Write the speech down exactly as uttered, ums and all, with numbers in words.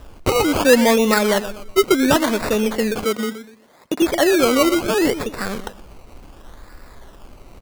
I'm sure Molly, my love, you would never have shown me to look at me. It is only on Lady Harriet's account.